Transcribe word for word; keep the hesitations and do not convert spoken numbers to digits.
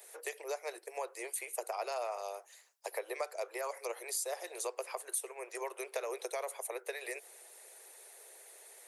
التكنو ده احنا الاتنين مودين فيه، فتعالى اكلمك قبليها واحنا رايحين الساحل نظبط حفله سولومون دي برضو. انت لو انت تعرف حفلات تاني اللي انت